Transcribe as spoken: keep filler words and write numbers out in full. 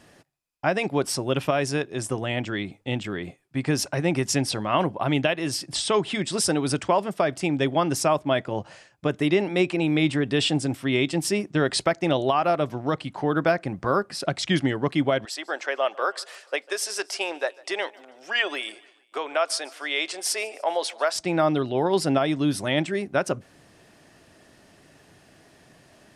I think what solidifies it is the Landry injury, because I think it's insurmountable. I mean, that is so huge. Listen, it was a twelve and five team. They won the South, Michael, but they didn't make any major additions in free agency. They're expecting a lot out of a rookie quarterback in Burks, excuse me, a rookie wide receiver in Treylon Burks. Like, this is a team that didn't really go nuts in free agency, almost resting on their laurels, and now you lose Landry. That's a